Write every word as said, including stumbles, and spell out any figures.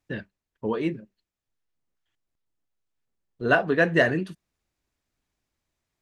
ده هو ايه ده؟ لا بجد يعني انتوا